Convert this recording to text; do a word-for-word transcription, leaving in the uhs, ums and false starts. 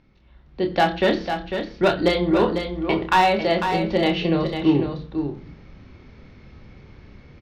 the Duchess, Duchess Rutland Road, Road and I S S International, International School. School.